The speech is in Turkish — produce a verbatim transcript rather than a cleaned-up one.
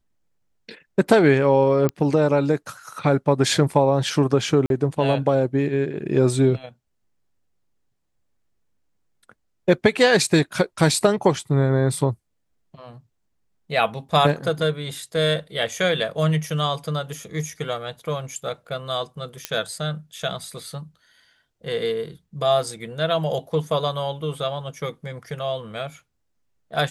E tabii o Apple'da herhalde k- kalp atışın falan şurada şöyleydim falan Evet. baya bir e, yazıyor. Evet. E peki ya işte ka- kaçtan koştun yani en son? Hı. Ya bu E, parkta tabii işte ya şöyle on üçün altına düş üç kilometre on üç dakikanın altına düşersen şanslısın. Ee, bazı günler ama okul falan olduğu zaman o çok mümkün olmuyor. Ya